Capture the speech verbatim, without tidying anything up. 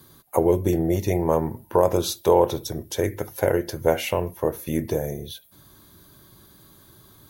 I will be meeting my brother's daughter to take the ferry to Vashon for a few days.